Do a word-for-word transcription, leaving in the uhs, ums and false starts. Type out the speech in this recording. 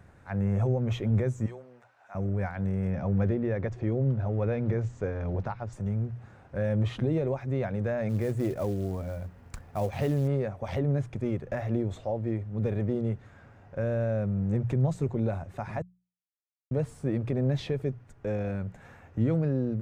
يعني هو مش إنجاز يوم أو يعني أو ميدالية جت في يوم، هو ده إنجاز وتعب سنين، مش ليا لوحدي، يعني ده إنجازي أو أو حلمي وحلم ناس كتير، أهلي وصحابي مدربيني، يمكن مصر كلها. فحتى بس يمكن الناس شافت يوم